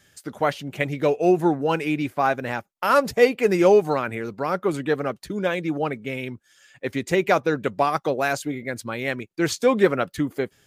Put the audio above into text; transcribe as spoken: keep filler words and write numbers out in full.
It's the question, can he go over one eighty-five and a half? I'm taking the over on here. The Broncos are giving up two ninety-one a game. If you take out their debacle last week against Miami, they're still giving up two fifty